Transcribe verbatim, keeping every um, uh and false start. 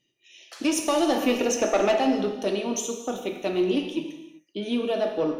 Disposa de filtres que permeten d'obtenir un suc perfectament líquid, lliure de polpa.